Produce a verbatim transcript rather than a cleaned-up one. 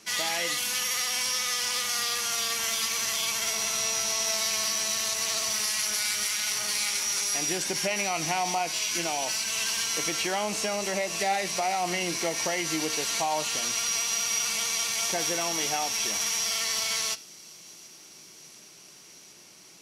Side. And just depending on how much, you know, if it's your own cylinder heads, guys, by all means go crazy with this polishing, because it only helps you.